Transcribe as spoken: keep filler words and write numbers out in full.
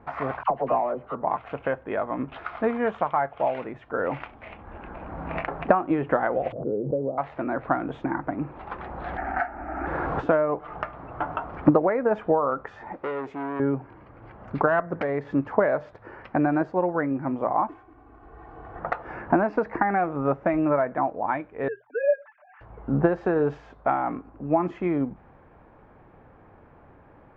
This is a couple dollars per box of fifty of them. These are just a high quality screw. Don't use drywall screws. They rust and they're prone to snapping. So the way this works is you grab the base and twist, and then this little ring comes off. And this is kind of the thing that I don't like, is this is, um, once you